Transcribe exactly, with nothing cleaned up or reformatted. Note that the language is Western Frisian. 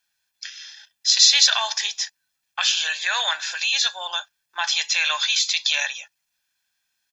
Se sizze altyd: as je je leauwen ferlieze wolle, moatte je teology studearje.